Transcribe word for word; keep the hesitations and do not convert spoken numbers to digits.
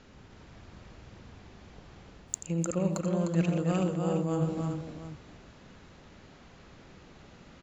Игрок номер два Вова.